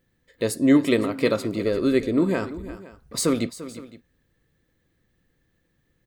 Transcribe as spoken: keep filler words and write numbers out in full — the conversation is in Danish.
deres New Glenn raketter, som de er ved at udvikle nu her, og så vil de